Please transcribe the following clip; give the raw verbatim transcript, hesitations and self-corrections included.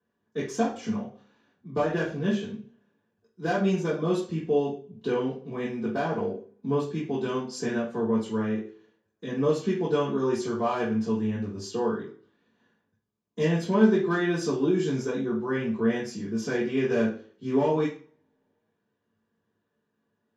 Exceptional. By definition, that means that most people don't win the battle. Most people don't stand up for what's right, and most people don't really survive until the end of the story. And it's one of the greatest illusions that your brain grants you, this idea that you always